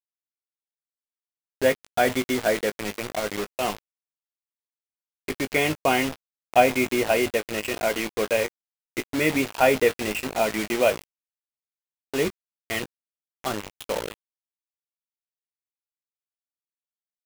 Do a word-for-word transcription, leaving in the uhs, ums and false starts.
select I D T high definition audio sound. If you can't find I D T high definition audio codec, it may be high definition audio device. Click and uninstall it.